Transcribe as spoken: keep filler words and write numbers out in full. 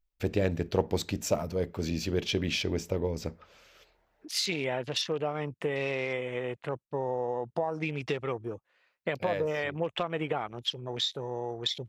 Effettivamente è troppo schizzato, eh, così si percepisce questa cosa. Sì, è assolutamente troppo un po' al limite proprio. È un po' Eh de sì. molto americano insomma questo questo